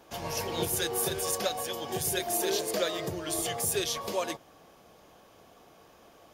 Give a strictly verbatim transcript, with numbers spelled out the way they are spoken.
Toujours mon sept sept six quatre zéro du sexe, jusqu'à Ego le succès, j'y crois les